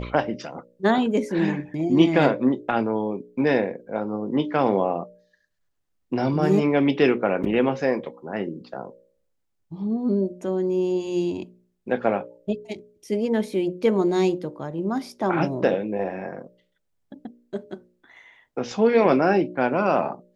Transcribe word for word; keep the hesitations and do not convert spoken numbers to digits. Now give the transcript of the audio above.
ないじゃん。ないですもんね。にかん、にあのね、あのにかんは何万人が見てるから見れませんとかないじゃん。本当に。だから、え次の週行ってもないとかありましたもん。あったよね。そういうのがないから、